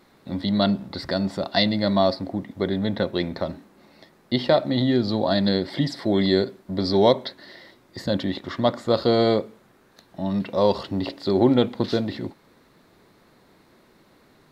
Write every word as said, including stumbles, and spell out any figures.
und wie man das Ganze einigermaßen gut über den Winter bringen kann. Ich habe mir hier so eine Fließfolie besorgt. Ist natürlich Geschmackssache und auch nicht so hundertprozentig